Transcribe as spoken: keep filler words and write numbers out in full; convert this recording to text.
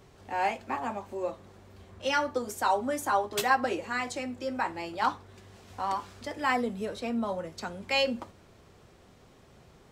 Đấy, bác nào mặc vừa. Eo từ sáu mươi sáu tối đa bảy mươi hai cho em tiên bản này nhá. Đó, chất lai liền hiệu cho em màu này, trắng kem.